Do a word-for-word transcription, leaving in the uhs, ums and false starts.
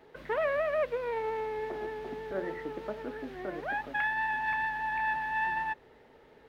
Разрешите послушать, что ли такое?